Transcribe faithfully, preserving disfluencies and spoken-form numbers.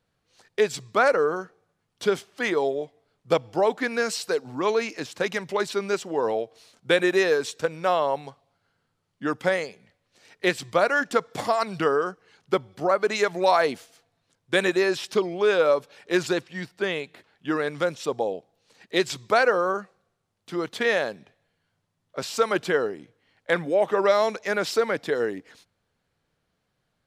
It's better to feel the brokenness that really is taking place in this world than it is to numb your pain. It's better to ponder the brevity of life than it is to live as if you think you're invincible. It's better to attend a cemetery and walk around in a cemetery